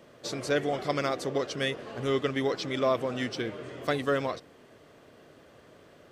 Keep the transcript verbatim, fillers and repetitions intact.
And to everyone coming out to watch me and who are going to be watching me live on YouTube. Thank you very much.